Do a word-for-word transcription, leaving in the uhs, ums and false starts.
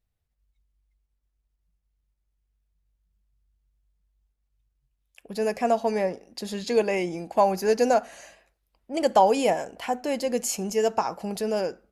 我真的看到后面就是这个类盈眶，我觉得真的那个导演他对这个情节的把控真的